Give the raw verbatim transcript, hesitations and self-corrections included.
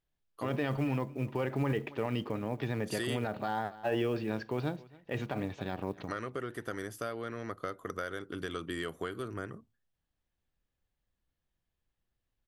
Uno tenía como uno- un poder como electrónico, ¿no? Que se metía como en Sí, las radios y esas cosas. Eso también estaría roto. mano, pero el que también estaba bueno, me acabo de acordar, el, el de los videojuegos, mano.